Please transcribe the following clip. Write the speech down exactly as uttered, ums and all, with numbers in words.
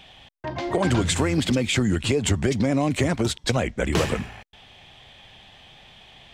Going to extremes to make sure your kids are big men on campus tonight at eleven.